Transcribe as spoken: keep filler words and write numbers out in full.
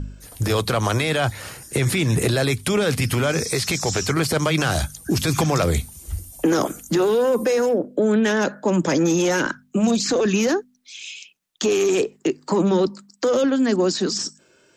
de otra manera. En fin, la lectura del titular es que Ecopetrol está envainada. ¿Usted cómo la ve? No, yo veo una compañía muy sólida que, como todos los negocios